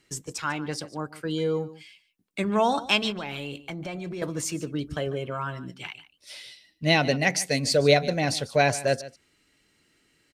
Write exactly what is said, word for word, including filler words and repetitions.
the time doesn't work for you, enroll anyway, and then you'll be able to see the replay later on in the day. Now, the next thing, so we have the masterclass. That's